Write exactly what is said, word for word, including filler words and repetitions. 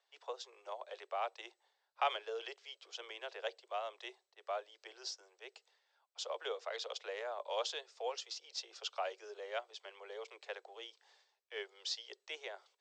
lige prøvet sådan, nå, er det bare det? Har man lavet lidt video, så minder det rigtig meget om det. Det er bare lige billedsiden væk. Og så oplever jeg faktisk også lærere, også forholdsvis I T-forskrækkede lærere, hvis man må lave sådan en kategori, øh, sige, at det her,